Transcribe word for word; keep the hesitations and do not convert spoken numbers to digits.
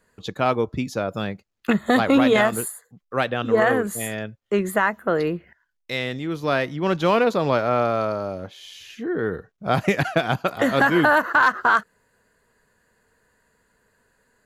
Chicago Pizza, I think. Like right yes. down the right down the yes, road. And exactly. And you was like, "You want to join us?" I'm like, "Uh, sure, I, I, I do."